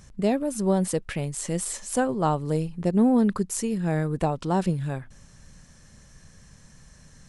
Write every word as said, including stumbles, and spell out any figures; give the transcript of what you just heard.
There was once a princess so lovely that no one could see her without loving her.